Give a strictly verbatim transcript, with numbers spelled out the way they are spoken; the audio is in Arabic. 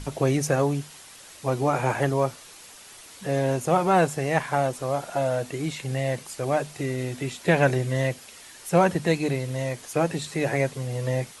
كويسة أوي وأجواءها حلوة. آه، سواء بقى سياحة، سواء آه، تعيش هناك، سواء ت- تشتغل هناك، سواء تتاجر هناك، سواء تشتري حاجات من هناك.